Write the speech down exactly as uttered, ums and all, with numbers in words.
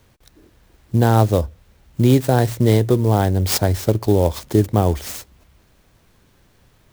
Naddo, ni ddaeth neb ymlaen am saith o'r gloch dydd Mawrth.